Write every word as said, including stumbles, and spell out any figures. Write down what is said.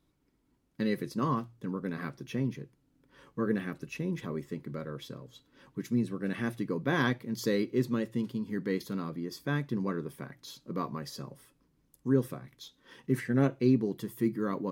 And if it's not, then we're going to have to change it. We're going to have to change how we think about ourselves, which means we're going to have to go back and say, is my thinking here based on obvious fact, and what are the facts about myself? Real facts. If you're not able to figure out what